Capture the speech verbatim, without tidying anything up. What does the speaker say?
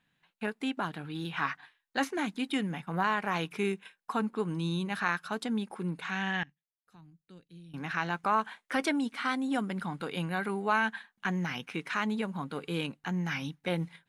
Healthy Boundary ค่ะลักษณะยืดหยุ่นหมายความว่าอะไรคือคนกลุ่มนี้นะคะเขาจะมีคุณค่าของตัวเองนะคะแล้วก็เขาจะมีค่านิยมเป็นของตัวเองแล้วรู้ว่าอันไหนคือค่านิยมของตัวเองอันไหนเป็น